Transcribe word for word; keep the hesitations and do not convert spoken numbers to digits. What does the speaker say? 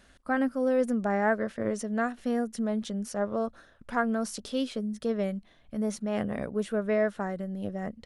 Chroniclers and biographers have not failed to mention several prognostications given in this manner, which were verified in the event.